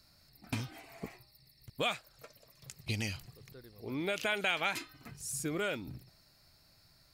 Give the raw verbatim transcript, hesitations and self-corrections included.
வா. என்னையா? உன்னதாண்டா வா. சிம்ரன்